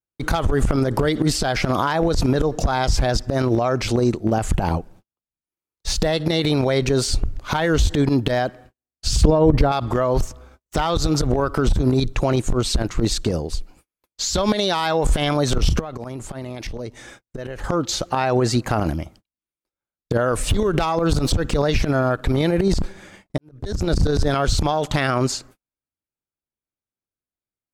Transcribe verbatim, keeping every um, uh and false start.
recovery from the Great Recession, Iowa's middle class has been largely left out. Stagnating wages, higher student debt, slow job growth, thousands of workers who need twenty-first century skills. So many Iowa families are struggling financially that it hurts Iowa's economy. There are fewer dollars in circulation in our communities, and the businesses in our small towns